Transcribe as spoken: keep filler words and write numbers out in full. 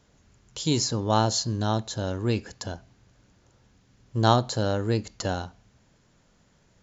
Keith was not a rector. Not a rector.